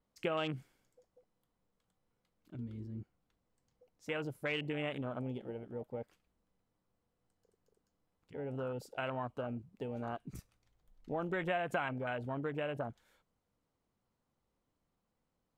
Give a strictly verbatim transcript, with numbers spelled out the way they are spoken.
It's going. Amazing. See, I was afraid of doing that. You know, I'm going to get rid of it real quick. Get rid of those. I don't want them doing that. One bridge at a time, guys. One bridge at a time.